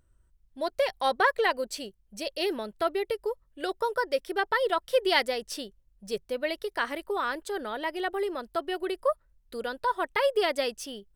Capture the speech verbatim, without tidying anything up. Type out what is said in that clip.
ମୋତେ ଅବାକ୍ ଲାଗୁଛି ଯେ ଏ ମନ୍ତବ୍ୟଟିକୁ ଲୋକଙ୍କ ଦେଖିବା ପାଇଁ ରଖିଦିଆଯାଇଛି, ଯେତେବେଳେ କି କାହାରିକୁ ଆଞ୍ଚ ନଲାଗିଲା ଭଳି ମନ୍ତବ୍ୟଗୁଡ଼ିକୁ ତୁରନ୍ତ ହଟାଇ ଦିଆଯାଇଛି।